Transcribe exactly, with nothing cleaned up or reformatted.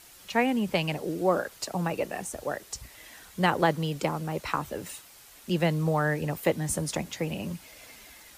try anything. And it worked. Oh my goodness, it worked. And that led me down my path of even more, you know, fitness and strength training.